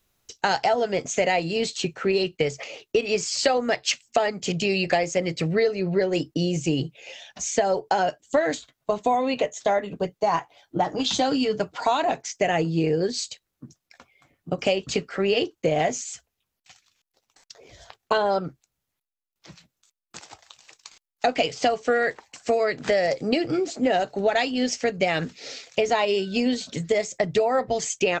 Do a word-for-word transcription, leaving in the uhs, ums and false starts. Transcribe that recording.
uh, elements that I used to create this. It is so much fun to do, you guys, and it's really, really easy. So uh, first, before we get started with that, let me show you the products that I used, okay, to create this. Um, okay, so for for the Newton's Nook, what I use for them is I used this adorable stamp